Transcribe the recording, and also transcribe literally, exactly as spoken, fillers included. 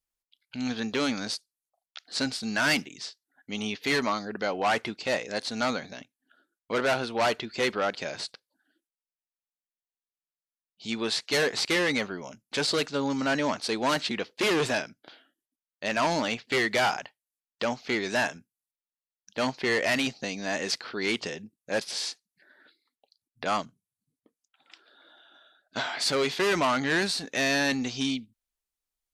He's been doing this since the nineties. I mean, he fearmongered about Y two K. That's another thing. What about his Y two K broadcast? He was scare scaring everyone, just like the Illuminati wants. They want you to fear them, and only fear God. Don't fear them. Don't fear anything that is created. That's dumb. So he fearmongers, and he